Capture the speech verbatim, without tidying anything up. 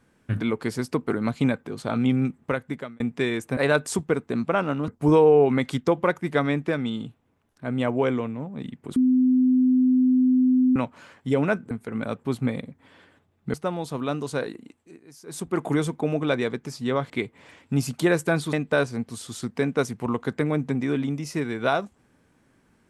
de lo que es esto, pero imagínate, o sea, a mí m- prácticamente esta edad súper temprana, ¿no? Pudo, me quitó prácticamente a mi, a mi abuelo, ¿no? Y pues, no, y a una enfermedad, pues me, me estamos hablando, o sea, y- es es súper curioso cómo la diabetes se lleva a que ni siquiera está en sus setentas, en tus- sus setentas, y por lo que tengo entendido, el índice de edad